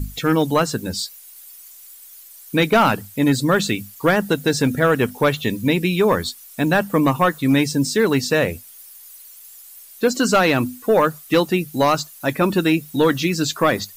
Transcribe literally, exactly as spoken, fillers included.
eternal blessedness. May God, in His mercy, grant that this imperative question may be yours, and that from the heart you may sincerely say, "Just as I am poor, guilty, lost, I come to Thee, Lord Jesus Christ,